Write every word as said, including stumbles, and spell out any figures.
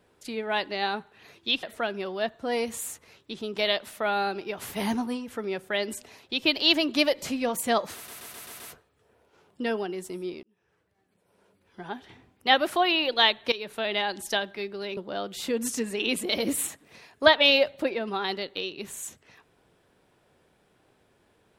to you right now. You can get it from your workplace. You can get it from your family, from your friends. You can even give it to yourself. No one is immune, right? Now, before you like get your phone out and start Googling the world shoulds disease is, let me put your mind at ease.